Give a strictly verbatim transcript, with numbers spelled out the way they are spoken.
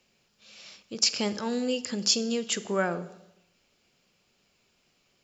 It can only continue to grow.